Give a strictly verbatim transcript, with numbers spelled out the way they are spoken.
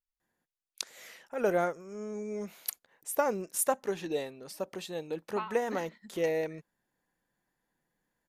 Allora, mm, sta, sta procedendo, sta procedendo. Il Ah, problema è che